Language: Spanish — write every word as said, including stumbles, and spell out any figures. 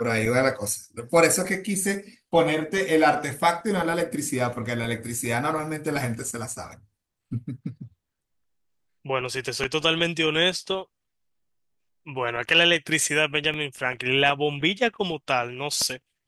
Por ahí va la cosa. Por eso es que quise ponerte el artefacto y no la electricidad, porque la electricidad normalmente la gente se la sabe. Bueno, si te soy totalmente honesto, bueno, es que la electricidad, Benjamin Franklin, la bombilla como tal, no sé.